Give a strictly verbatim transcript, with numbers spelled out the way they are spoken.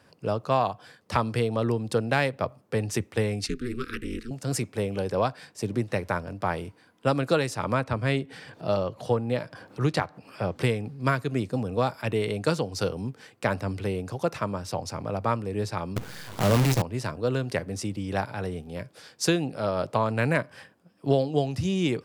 แล้วก็ทำเพลงมารวมจนได้แบบเป็นสิบเพลงชื่อเพลงว่าอดีตทั้งทั้งสิบเพลงเลยแต่ว่าศิลปินแตกต่างกันไปแล้วมันก็เลยสามารถทำให้คนเนี่ยรู้จักเพลงมากขึ้นอีกก็เหมือนว่าอเดย์เองก็ส่งเสริมการทำเพลงเขาก็ทำมาสองสามอัลบั้มเลยด้วยซ้ำอัลบั้มที่สองที่สามก็เริ่มแจกเป็นซีดีละอะไรอย่างเงี้ยซึ่งตอนนั้นน่ะวงวงที่